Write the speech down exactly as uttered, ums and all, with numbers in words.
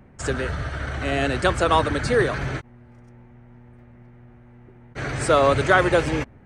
of it, and it dumps out all the material. So the driver doesn't